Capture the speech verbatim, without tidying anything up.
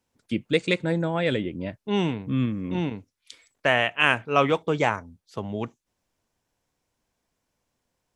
กิจเล็กๆน้อยๆอะไรอย่างเงี้ยอืมอืมอืมแต่อ่ะเรายกตัวอย่างสมมุติ